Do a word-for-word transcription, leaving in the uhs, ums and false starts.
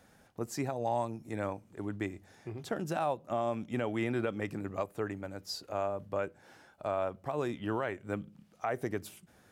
Let's see how long, you know, it would be. Mm-hmm. Turns out, um, you know, we ended up making it about thirty minutes, uh, but uh, probably, you're right. The, I think it's